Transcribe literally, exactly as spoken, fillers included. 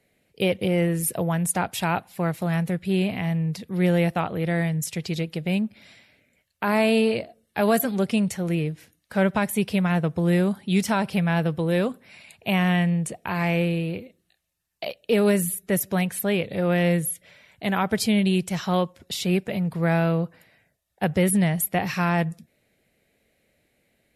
It is a one-stop shop for philanthropy and really a thought leader in strategic giving. I I wasn't looking to leave. Cotopaxi came out of the blue. Utah came out of the blue. And I, it was this blank slate. It was an opportunity to help shape and grow a business that had